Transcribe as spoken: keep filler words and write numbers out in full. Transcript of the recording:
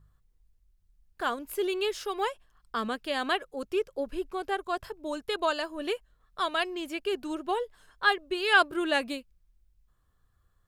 কাউন্সেলিংয়ের সময় আমাকে আমার অতীত অভিজ্ঞতার কথা বলতে বলা হলে আমার নিজেকে দুর্বল আর বেআব্রু লাগে।